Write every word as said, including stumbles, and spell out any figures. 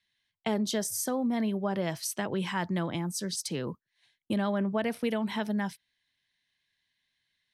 and just so many what ifs that we had no answers to. You know, and what if we don't have enough